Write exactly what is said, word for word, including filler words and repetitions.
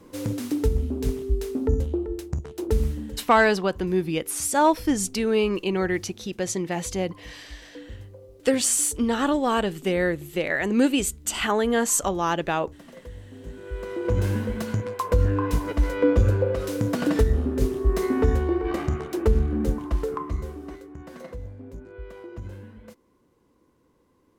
As far as what the movie itself is doing in order to keep us invested, there's not a lot of there there. And the movie's telling us a lot about